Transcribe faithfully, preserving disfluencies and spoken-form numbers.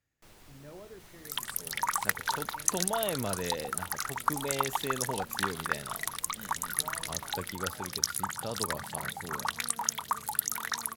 なんかちょっと前までなんか匿名性の方が強いみたいなあった気がするけど、ツイッターとかはさ、そうや